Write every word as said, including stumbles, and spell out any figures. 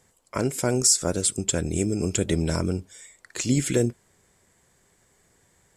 Anfangs war das Unternehmen unter dem Namen "Cleveland